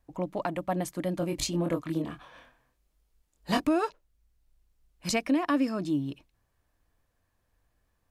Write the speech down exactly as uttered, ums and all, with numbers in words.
Uklopu a dopadne studentovi přímo do klína. Lapo? Řekne a vyhodí ji.